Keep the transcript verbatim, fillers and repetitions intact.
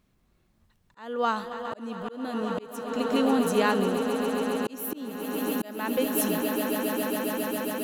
Alua ni blono ni beti klikli wondiami isi be mambeti